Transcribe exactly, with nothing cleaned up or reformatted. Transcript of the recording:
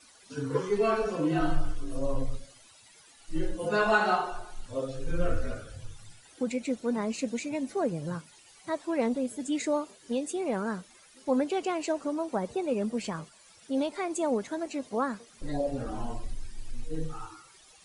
指挥机关是怎么样？哦，你我白话的。哦，是这样的。不知制服男是不是认错人了？他突然对司机说：“年轻人啊，我们这站收坑蒙拐骗的人不少，你没看见我穿的制服啊？” 哎，不能，为啥？